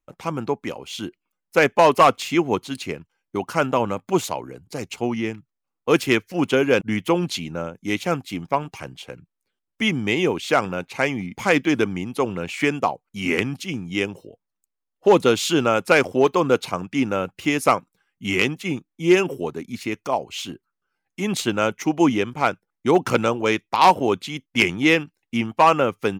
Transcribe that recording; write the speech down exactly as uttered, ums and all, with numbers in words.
他们都表示，在爆炸起火之前，有看到呢不少人在抽烟，而且负责人吕中吉呢也向警方坦诚，并没有向呢参与派对的民众呢宣导严禁烟火，或者是呢在活动的场地呢贴上严禁烟火的一些告示。因此呢，初步研判有可能为打火机点烟引发呢粉